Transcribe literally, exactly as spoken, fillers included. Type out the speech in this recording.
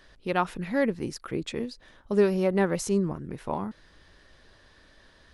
He had often heard of these creatures, although he had never seen one before.